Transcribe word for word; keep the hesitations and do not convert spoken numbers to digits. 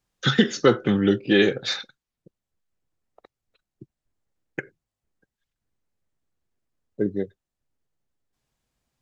Fais exprès de te bloquer. Ok.